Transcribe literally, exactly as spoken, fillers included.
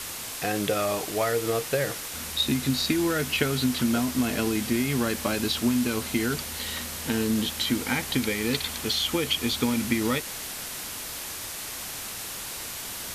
and uh, wire them up there. So you can see where I've chosen to mount my L E D, right by this window here. And to activate it, the switch is going to be right